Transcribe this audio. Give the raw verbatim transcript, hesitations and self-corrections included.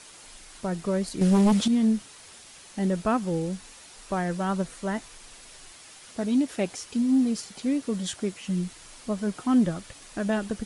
by gross irreligion, and above all, by a rather flat, but in effect stingingly satirical description of her conduct about the